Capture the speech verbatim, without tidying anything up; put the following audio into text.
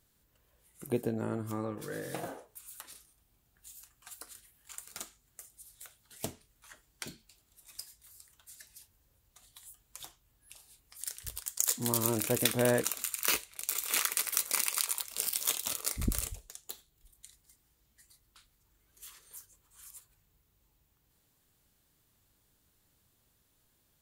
Get the non-hollow red. Come on, second pack.